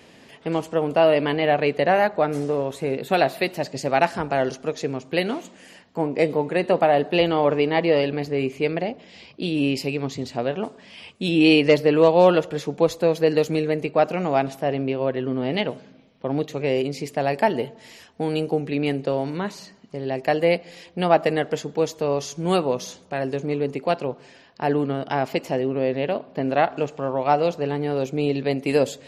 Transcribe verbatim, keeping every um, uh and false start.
Hemos preguntado de manera reiterada cuándo se, son las fechas que se barajan para los próximos plenos, con, en concreto para el pleno ordinario del mes de diciembre, y seguimos sin saberlo. Y, desde luego, los presupuestos del dos mil veinticuatro no van a estar en vigor el uno de enero, por mucho que insista el alcalde. Un incumplimiento más. El alcalde no va a tener presupuestos nuevos para el dos mil veinticuatro al uno, a fecha de uno de enero, tendrá los prorrogados del año dos mil veintidós.